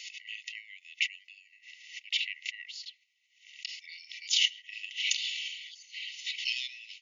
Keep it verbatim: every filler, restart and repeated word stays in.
Matthew or the trombone? Which came first? That's true.